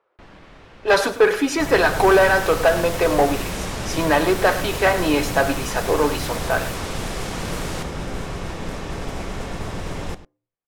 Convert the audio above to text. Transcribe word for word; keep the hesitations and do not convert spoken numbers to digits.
Las superficies de la cola eran totalmente móviles, sin aleta fija ni estabilizador horizontal.